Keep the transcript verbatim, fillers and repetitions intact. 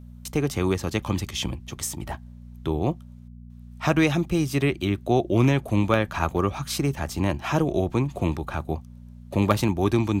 해시태그 제우의 서재 검색해주시면 좋겠습니다. 또 하루에 한 페이지를 읽고 오늘 공부할 각오를 확실히 다지는 하루 오 분 공부 각오, 공부하시는 모든 분들